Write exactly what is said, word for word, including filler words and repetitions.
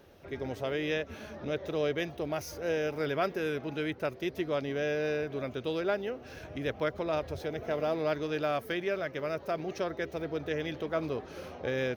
que como sabéis es nuestro evento más eh, relevante desde el punto de vista artístico a nivel durante todo el año, y después con las actuaciones que habrá a lo largo de la feria, en la que van a estar muchas orquestas de Puente Genil tocando eh,